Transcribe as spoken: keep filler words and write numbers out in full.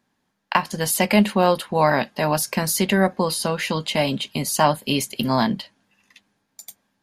After the Second World War there was considerable social change in south-east England.